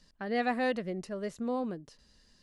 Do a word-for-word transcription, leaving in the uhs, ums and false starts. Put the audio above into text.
I never heard of him till this moment.